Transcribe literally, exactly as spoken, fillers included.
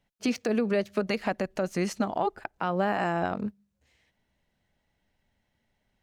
Ті, хто люблять подихати, то, звісно, ок, але